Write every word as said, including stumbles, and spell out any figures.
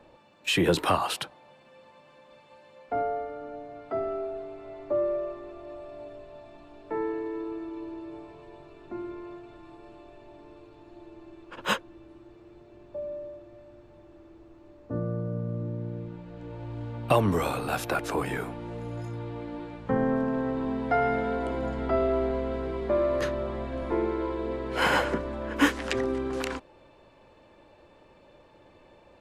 She has passed. Umbra left that for you.